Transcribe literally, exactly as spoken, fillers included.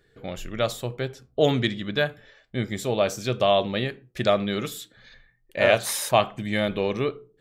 konuşur, biraz sohbet. on bir gibi de mümkünse olaysızca dağılmayı planlıyoruz. Eğer evet. farklı bir yöne doğru